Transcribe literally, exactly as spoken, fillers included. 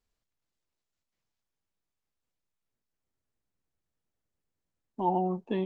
Ontem.